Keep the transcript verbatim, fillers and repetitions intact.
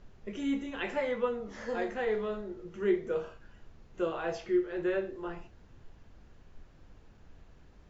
I keep eating I can't even I can't even break the the ice cream and then my